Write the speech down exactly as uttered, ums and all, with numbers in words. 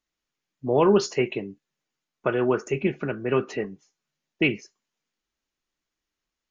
More was taken, but it was taken from the middle tins. These.